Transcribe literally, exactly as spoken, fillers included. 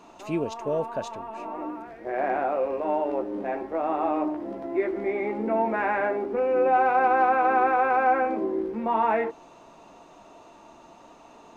few as twelve customers. Hello, Centra, give me no man's land. My